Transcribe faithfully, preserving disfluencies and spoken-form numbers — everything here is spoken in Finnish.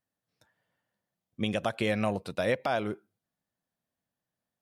minkä takia en ollut tätä epäily,